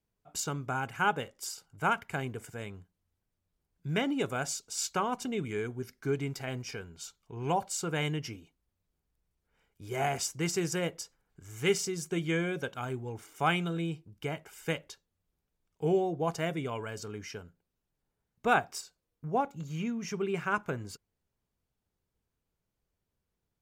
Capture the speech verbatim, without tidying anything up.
some bad habits, that kind of thing. Many of us start a new year with good intentions, lots of energy. Yes, this is it. This is the year that I will finally get fit. Or whatever your resolution. But what usually happens?